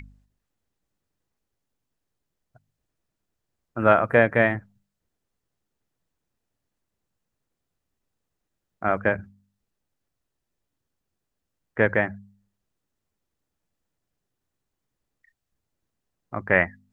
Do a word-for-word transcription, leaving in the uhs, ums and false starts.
Rồi, ok ok. À, ok ok ok ok.